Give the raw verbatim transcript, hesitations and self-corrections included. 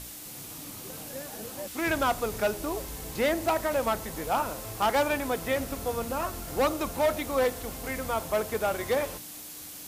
Freedom app ಅಲ್ಲಿ ಕಲಿತು ಜೇನ್ ಸಾಕಣೆ ಮಾಡ್ತಿದ್ದೀರಾ? ಹಾಗಾದ್ರೆ ನಿಮ್ಮ ಜೇನ್ ತುಪ್ಪವನ್ನ ಒಂದು ಕೋಟಿಗೂ ಹೆಚ್ಚು ಫ್ರೀಡಮ್ ಆಪ್ ಬಳಕೆದಾರರಿಗೆ